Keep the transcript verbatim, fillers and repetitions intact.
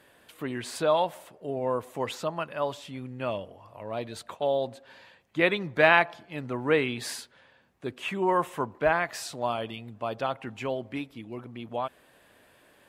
for yourself or for someone else you know, all right, is called Getting Back in the Race, The Cure for Backsliding by Doctor Joel Beeke. We're going to be watching